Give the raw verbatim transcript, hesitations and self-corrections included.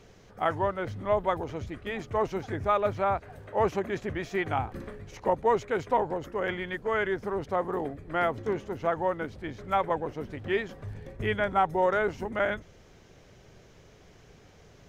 Αγώνες ναυαγοσωστικής τόσο στη θάλασσα όσο και στην πισίνα. Σκοπός και στόχος του Ελληνικού Ερυθρού Σταυρού με αυτούς τους αγώνες της ναυαγοσωστικής είναι να μπορέσουμε